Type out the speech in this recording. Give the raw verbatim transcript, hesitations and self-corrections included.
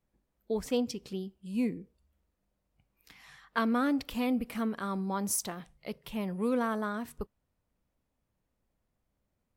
authentically you. Our mind can become our monster. It can rule our life